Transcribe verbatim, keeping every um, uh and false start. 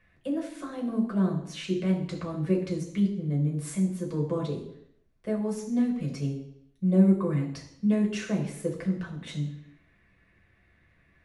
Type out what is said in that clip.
In the final glance she bent upon Victor's beaten and insensible body, there was no pity, no regret, no trace of compunction.